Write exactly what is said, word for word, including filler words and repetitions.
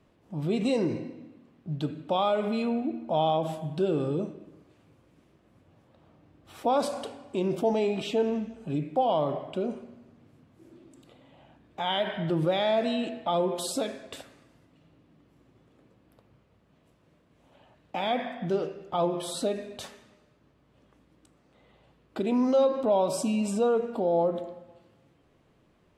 within the purview of the first information report at the very outset. At the outset, Criminal Procedure Code